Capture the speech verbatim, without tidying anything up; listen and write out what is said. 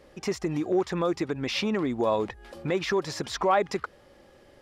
latest in the automotive and machinery world, make sure to subscribe to